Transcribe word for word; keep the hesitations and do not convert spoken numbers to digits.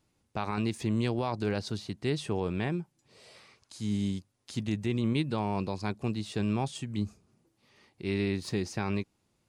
par un effet miroir de la société sur eux-mêmes qui, qui les délimite dans, dans un conditionnement subi. Et c'est, c'est un